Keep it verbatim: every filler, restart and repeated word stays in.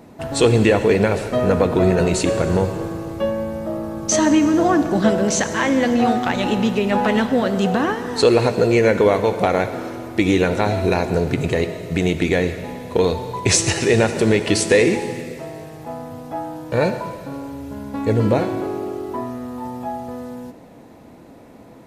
So hindi ako enough na baguhin ang isipan mo? Sabi mo noon kung hanggang saan lang yung kayang ibigay ng panahon, di ba? So lahat ng ginagawa ko para pigilan ka, lahat ng binigay, binibigay ko, is that enough to make you stay? Ha? Ganun ba?